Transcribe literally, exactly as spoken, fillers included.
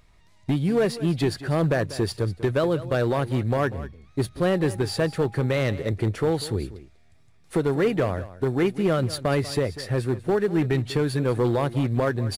The U S Aegis Combat System, developed by Lockheed Martin, is planned as the central command and control suite. For the radar, the Raytheon Spy six has reportedly been chosen over Lockheed Martin's